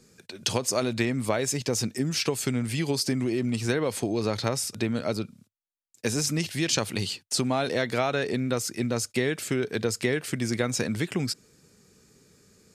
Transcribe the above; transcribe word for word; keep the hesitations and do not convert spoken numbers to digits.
trotz alledem weiß ich, dass ein Impfstoff für einen Virus, den du eben nicht selber verursacht hast, dem, also es ist nicht wirtschaftlich, zumal er gerade in das, in das Geld für das Geld für diese ganze Entwicklungs